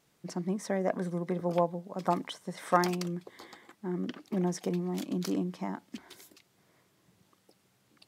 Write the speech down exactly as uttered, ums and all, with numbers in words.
something. Sorry, that was a little bit of a wobble. I bumped the frame um, when I was getting my Indian cat.